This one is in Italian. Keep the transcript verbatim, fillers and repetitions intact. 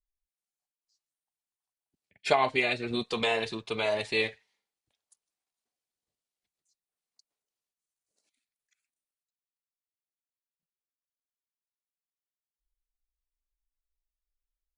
Ciao Pietro, tutto bene, tutto bene, sì.